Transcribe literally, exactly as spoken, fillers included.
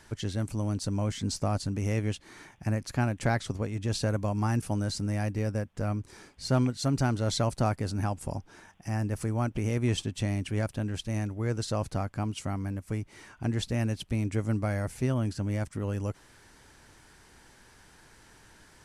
which is influence, emotions, thoughts, and behaviors. And it kind of tracks with what you just said about mindfulness and the idea that um, some sometimes our self-talk isn't helpful. And if we want behaviors to change, we have to understand where the self-talk comes from. And if we understand it's being driven by our feelings, then we have to really look